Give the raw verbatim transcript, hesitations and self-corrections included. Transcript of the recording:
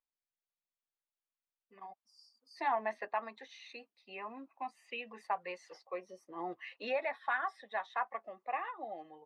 Nossa senhora, mas você tá muito chique, eu não consigo saber essas coisas não. E ele é fácil de achar para comprar, Rômulo?